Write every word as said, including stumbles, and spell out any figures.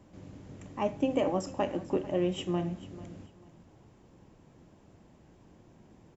I think that was quite a good arrangement